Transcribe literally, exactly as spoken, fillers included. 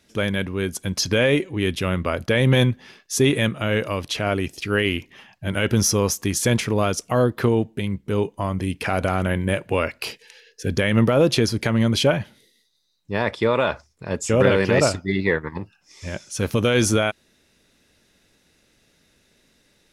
Blaine Edwards, and today we are joined by Damon, C M O of Charlie three, an open source decentralized oracle being built on the Cardano network. So Damon, brother, cheers for coming on the show. Yeah, kia ora. It's kia ora, really kia ora. Nice to be here, man. Yeah. So for those that